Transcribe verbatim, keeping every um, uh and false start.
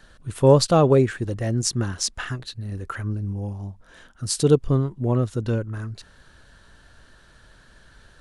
We forced our way through the dense mass packed near the Kremlin wall and stood upon one of the dirt mountains.